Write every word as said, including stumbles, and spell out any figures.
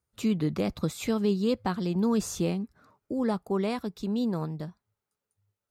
d'être surveillé par les Noétiens ou la colère qui m'inonde.